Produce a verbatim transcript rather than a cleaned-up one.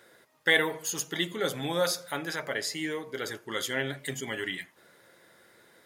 Pero sus películas mudas han desaparecido de la circulación en su mayoría.